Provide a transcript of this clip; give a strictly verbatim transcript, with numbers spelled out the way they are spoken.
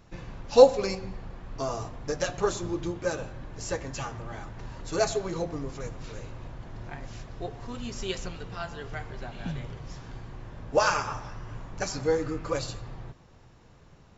hopefully uh, that that person will do better the second time around. So that's what we're hoping with Flavor Flav. All right. Well, who do you see as some of the positive rappers out nowadays? Wow, that's a very good question.